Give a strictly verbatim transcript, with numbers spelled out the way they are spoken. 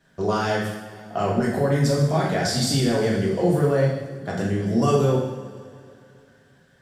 live uh, recordings of the podcast. You see that we have a new overlay, got the new logo.